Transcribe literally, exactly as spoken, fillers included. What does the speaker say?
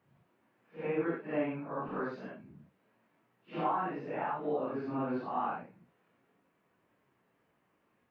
Favorite thing or person? John is the apple of his mother's eye.